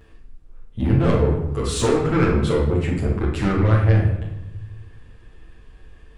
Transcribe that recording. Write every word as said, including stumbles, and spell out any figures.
You know the sole terms on which you can procure my hand.